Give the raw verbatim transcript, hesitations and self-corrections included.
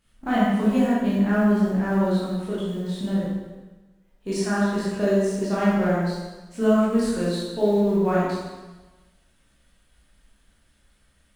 Aye, for he had been hours and hours on foot in the snow. His hat, his clothes, his eyebrows, his large whiskers, all were white.